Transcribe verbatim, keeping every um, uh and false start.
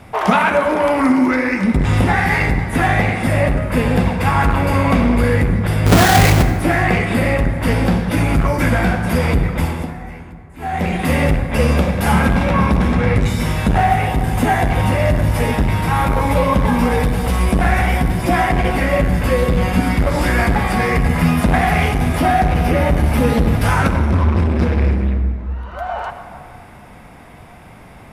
I don't wanna wait. Take, take it. I don't wanna wait. Take, take it. You know that I take it. Take it. I don't wanna wait. Take, take it. I don't wanna wait. Take, take it. You know that I take it. Take, take it. I don't wanna wait.